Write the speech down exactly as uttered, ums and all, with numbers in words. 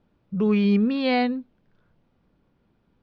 擂面